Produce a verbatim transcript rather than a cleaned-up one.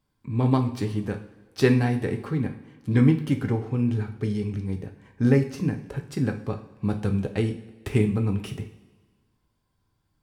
ꯃꯃꯥꯡ ꯆꯍꯤꯗ ꯆꯦꯟꯅꯥꯏꯗ ꯑꯩꯈꯣꯏꯅ ꯅꯨꯃꯤꯠꯀꯤ ꯒ꯭ꯔꯣꯍꯣꯟ ꯂꯥꯛꯄ ꯌꯦꯡꯂꯤꯉꯩꯗ ꯂꯩꯆꯤꯜꯅ ꯊꯠꯆꯤꯜꯂꯛꯄ ꯃꯇꯝꯗ ꯑꯩ ꯊꯦꯝꯕ ꯉꯝꯈꯤꯗꯦ꯫